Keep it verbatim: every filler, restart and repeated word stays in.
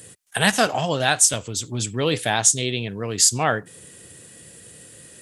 And I thought all of that stuff was, was really fascinating and really smart.